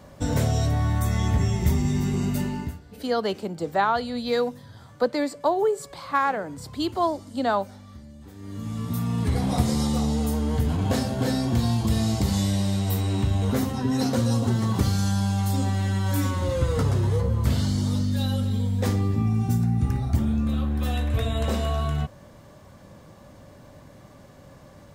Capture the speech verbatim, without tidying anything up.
Feel they can devalue you, but there's always patterns. People, you know,